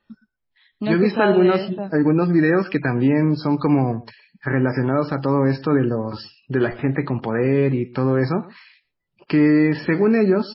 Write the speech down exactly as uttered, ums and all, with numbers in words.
No Yo he visto algunos algunos videos que también son como relacionados a todo esto de los de la gente con poder y todo eso, que según ellos